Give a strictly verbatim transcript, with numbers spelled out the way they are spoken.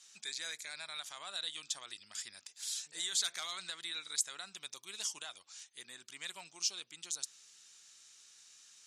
Antes ya de que ganaran la fabada era yo un chavalín, imagínate. Ya. Ellos acababan de abrir el restaurante, me tocó ir de jurado en el primer concurso de pinchos de